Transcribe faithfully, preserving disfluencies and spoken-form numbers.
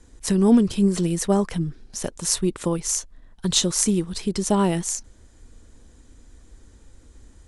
"So Norman Kingsley is welcome," said the sweet voice, "and shall see what he desires."